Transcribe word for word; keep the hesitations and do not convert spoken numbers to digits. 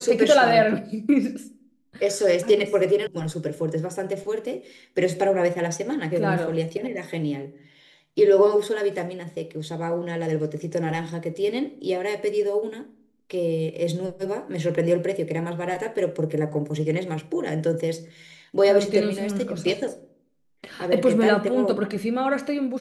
Te súper quito la suavecito. dermis. Eso es, Ay, tiene, porque sí. tiene, bueno, súper fuerte, es bastante fuerte, pero es para una vez a la semana, que con Claro. exfoliación era genial. Y luego uso la vitamina C, que usaba una, la del botecito naranja que tienen, y ahora he pedido una que es nueva, me sorprendió el precio, que era más barata, pero porque la composición es más pura. Entonces, voy a ver Claro, si tienes termino unas esta y cosas. empiezo. A Eh, ver Pues qué me la tal. apunto, Tengo, porque encima ahora estoy en